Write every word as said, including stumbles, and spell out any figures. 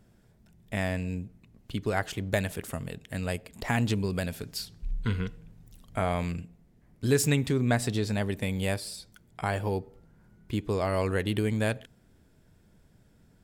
and people actually benefit from it, and like tangible benefits. Mm-hmm. Um, listening to the messages and everything, yes, I hope people are already doing that.